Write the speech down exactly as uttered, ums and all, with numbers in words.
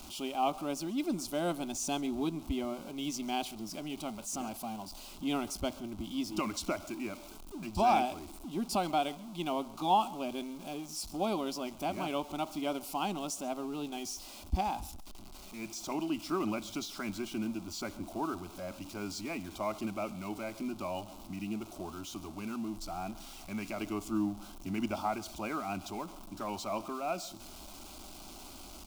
actually Alcaraz or even Zverev in a semi wouldn't be a, an easy match for those. I mean, you're talking about semifinals. You don't expect them to be easy. Don't expect it, yeah. Exactly. But you're talking about a you know a gauntlet, and uh, spoilers like that yeah. might open up the other finalists to have a really nice path. It's totally true, and let's just transition into the second quarter with that because, yeah, you're talking about Novak and Nadal meeting in the quarters, so the winner moves on, and they got to go through you know, maybe the hottest player on tour, Carlos Alcaraz.